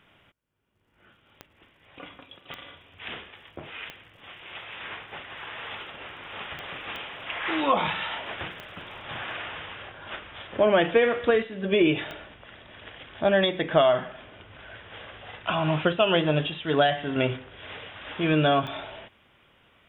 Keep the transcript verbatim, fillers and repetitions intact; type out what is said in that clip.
One of my favorite places to be, underneath the car. I don't know, for some reason it just relaxes me, even though